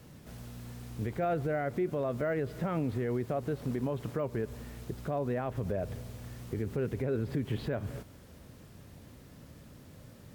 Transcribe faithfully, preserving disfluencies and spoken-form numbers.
Because there are people of various tongues here, we thought this would be most appropriate. It's called the alphabet. You can put it together to suit yourself.